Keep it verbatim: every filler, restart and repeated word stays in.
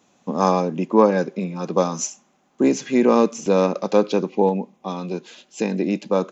are required in advance. Please fill out the attached form and send it back